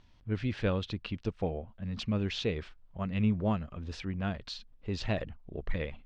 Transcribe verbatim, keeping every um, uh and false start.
But if he fails to keep the foal and its mother safe on any one of the three nights, his head will pay.